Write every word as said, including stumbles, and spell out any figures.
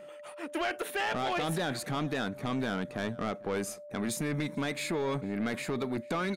Do I have to fanboys? Alright, calm down, just calm down, calm down, okay? Alright, boys. And we just need to make sure, we need to make sure that we don't